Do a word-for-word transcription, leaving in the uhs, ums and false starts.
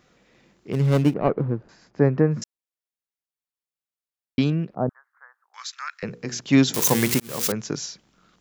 In handing out her sentence, being under was not an excuse for committing the offences.